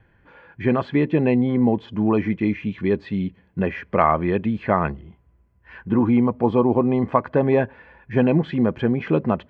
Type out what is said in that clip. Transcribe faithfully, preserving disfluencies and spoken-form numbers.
Že na světě není moc důležitějších věcí než právě dýchání. Druhým pozoruhodným faktem je, že nemusíme přemýšlet nad